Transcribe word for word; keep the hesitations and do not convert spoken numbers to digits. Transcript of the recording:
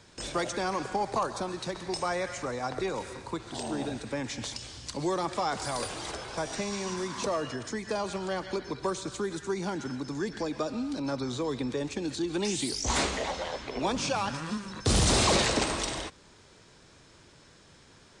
Breaks down on four parts, undetectable by X-ray, ideal for quick, discreet interventions. A word on firepower. Titanium recharger, three thousand round clip with bursts of three to three hundred. With the replay button, another Zorg invention, it's even easier. One shot.